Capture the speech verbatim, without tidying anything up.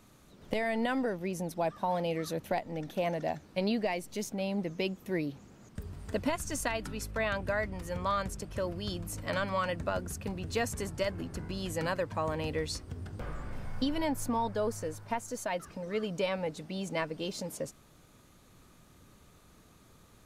There are a number of reasons why pollinators are threatened in Canada, and you guys just named a big three. The pesticides we spray on gardens and lawns to kill weeds and unwanted bugs can be just as deadly to bees and other pollinators. Even in small doses, pesticides can really damage a bee's navigation system.